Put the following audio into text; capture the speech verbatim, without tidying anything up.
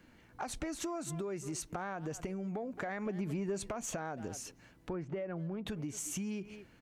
As pessoas dois de espadas têm um bom karma de vidas passadas, pois deram muito de si,